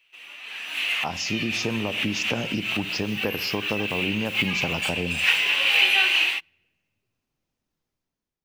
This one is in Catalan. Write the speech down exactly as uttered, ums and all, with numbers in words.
Ací deixem la pista i pugem per sota de la línia fins a la carena.